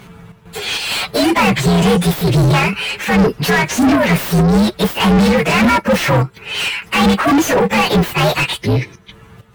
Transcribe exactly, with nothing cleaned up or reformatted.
Il Barbiere di Sevilla von Gioacchino Rossini ist ein Melodrama buffo, eine Kunstoper in zwei Akten.